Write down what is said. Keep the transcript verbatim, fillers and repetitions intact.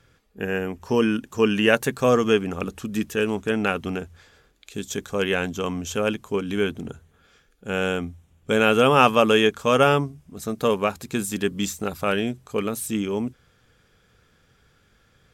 کل کلیت کار رو ببینه. حالا تو دیتیل ممکنه ندونه که چه کاری انجام میشه ولی کلی بدونه. به نظرم اولای کارم مثلا تا وقتی که زیر بیست نفرین کلا سی او